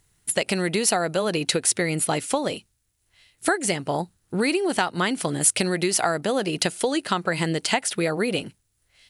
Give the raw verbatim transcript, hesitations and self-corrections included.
that can reduce our ability to experience life fully. For example, reading without mindfulness can reduce our ability to fully comprehend the text we are reading.